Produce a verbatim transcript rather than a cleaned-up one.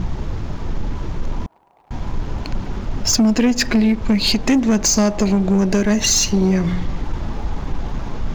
смотреть клипы хиты двадцатого года, Россия.